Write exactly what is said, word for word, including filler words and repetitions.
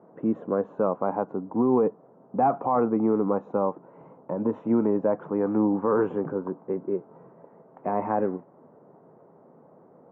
piece myself. I had to glue it, that part of the unit myself, and this unit is actually a new version because it, it, it, I had it